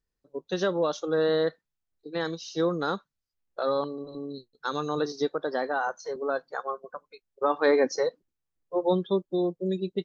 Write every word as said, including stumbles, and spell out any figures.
ঘুরতে যাব আসলে এখানে আমি শিওর না, কারণ আমার নলেজ যে কটা জায়গা আছে এগুলো আর কি আমার মোটামুটি ঘোরা হয়ে গেছে। তো বন্ধু, তো তুমি কি